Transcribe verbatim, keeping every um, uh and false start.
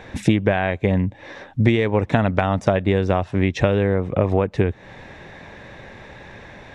feedback and be able to kind of bounce ideas off of each other of, of what to